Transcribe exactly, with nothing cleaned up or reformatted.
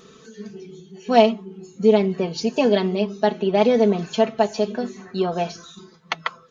Fue, durante el Sitio Grande, partidario de Melchor Pacheco y Huguet.